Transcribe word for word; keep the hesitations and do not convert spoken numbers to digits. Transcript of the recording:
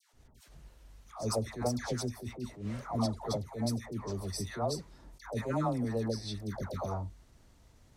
Els aspirants que justifiquin amb els corresponents títols oficials que tenen el nivell exigit de català.